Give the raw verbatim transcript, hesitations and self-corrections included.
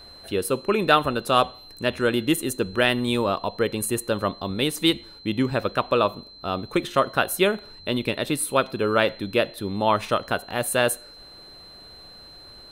here. So pulling down from the top, naturally, this is the brand new uh, operating system from Amazfit. We do have a couple of um, quick shortcuts here, and you can actually swipe to the right to get to more shortcuts access.